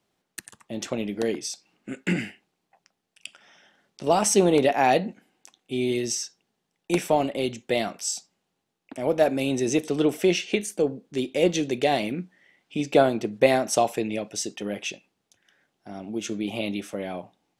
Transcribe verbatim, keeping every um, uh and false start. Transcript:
and twenty degrees. The last thing we need to add is if on edge bounce. Now what that means is if the little fish hits the, the edge of the game, he's going to bounce off in the opposite direction, um, which will be handy for our